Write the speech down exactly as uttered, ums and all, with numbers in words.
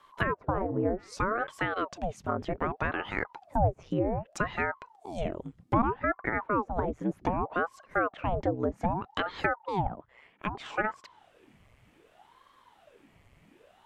That's why we are so excited to be sponsored by BetterHelp, who is here to help you. BetterHelp offers licensed therapists who are trained to listen and help you, and trust